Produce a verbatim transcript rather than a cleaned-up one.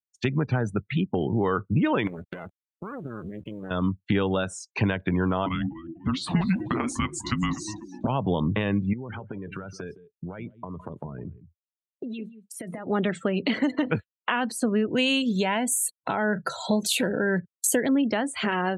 stigmatize the people who are dealing with death, further making them feel less connected. You're not. There's so many facets to this problem, and you are helping address it right on the front line. You said that wonderfully. Absolutely. Yes. Our culture certainly does have